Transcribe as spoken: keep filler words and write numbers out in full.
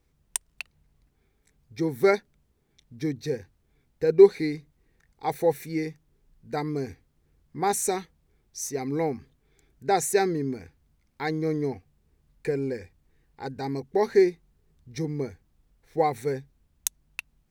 dzove, dzodze, teɖoxɛ, afɔfie, dame, masa, siamlɔm, dasiamime, anyɔnyɔ, kele, adamekpɔxɛ, dzome, ƒoave.